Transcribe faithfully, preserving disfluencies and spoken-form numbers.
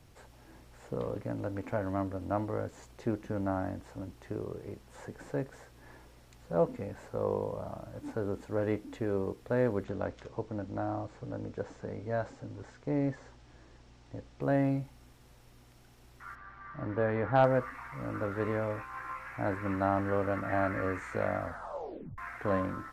So again, let me try to remember the number. It's two two nine seven two eight six six. So, okay, so uh, it says it's ready to play. Would you like to open it now? So let me just say yes in this case. Hit play. And there you have it. And the video has been downloaded and is uh, playing.